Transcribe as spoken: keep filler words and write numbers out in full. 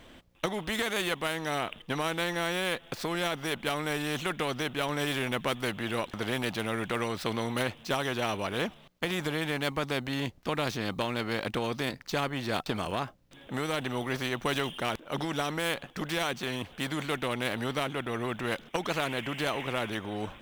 အခုပြီးခဲ့တဲ့ရက်ပိုင်းကမြန်မာနိုင်ငံရဲ့အစိုးရအသစ်ပြောင်းလဲရေးလွှတ်တော်အသစ်ပြောင်းလဲရေးတွေနဲ့ပတ်သက်ပြီးတော့သတင်းတွေကျွန်တော်တို့တော်တော်စုံစုံပဲကြားခဲ့ကြရပါတယ်အဲ့ဒီသတင်းတွေနဲ့ပတ်သက်ပြီးသောတာရှင်ပေါင်းလည်းပဲအတော်အသင့်ကြားပြီးကြဖြစ်မှာပါအမျိုးသားဒီမိုကရေစီအဖွဲ့ချုပ်ကအခုလာမယ့်ဒုတိယအကြိမ်ပြည်သူ့လွှတ်တော်နဲ့အမျိုးသားလွှတ်တော်တို့အတွက်ဥက္ကဋ္ဌနဲ့ဒုတိယဥက္ကဋ္ဌတွေကို